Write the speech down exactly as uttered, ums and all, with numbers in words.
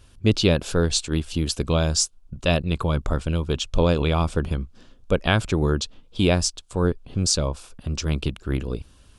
Mitya at first refused the glass that Nikolai Parfenovitch politely offered him, but afterwards he asked for it himself and drank it greedily.